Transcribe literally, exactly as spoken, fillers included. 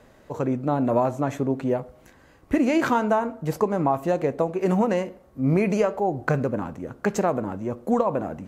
को ख़रीदना नवाजना शुरू किया। फिर यही ख़ानदान जिसको मैं माफिया कहता हूँ कि इन्होंने मीडिया को गंद बना दिया, कचरा बना दिया, कूड़ा बना दिया।